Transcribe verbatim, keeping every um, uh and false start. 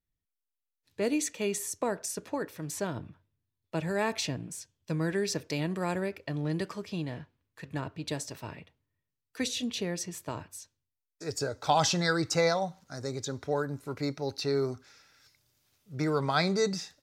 Betty's case sparked support from some, but her actions, the murders of Dan Broderick and Linda Kolkina, could not be justified. Christian shares his thoughts. It's a cautionary tale. I think it's important for people to be reminded